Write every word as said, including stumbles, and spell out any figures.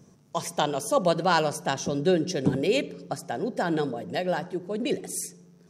Aztán a szabad választáson döntsön a nép, aztán utána majd meglátjuk, hogy mi lesz.